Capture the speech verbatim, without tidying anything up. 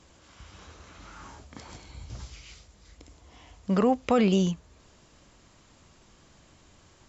группа ли